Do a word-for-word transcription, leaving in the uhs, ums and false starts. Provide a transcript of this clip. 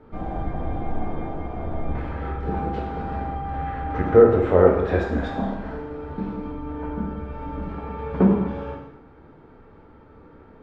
Prepare to fire the test missile.